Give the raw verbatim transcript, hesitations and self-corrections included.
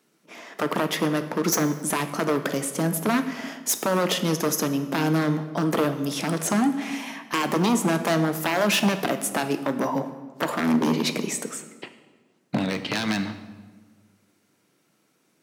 Pokračujeme kurzom základov kresťanstva spoločne s dôstojným pánom Ondrejom Michalcom a dnes na tému falošné predstavy o Bohu. Pochválený Ježiš Kristus. Na veky amen.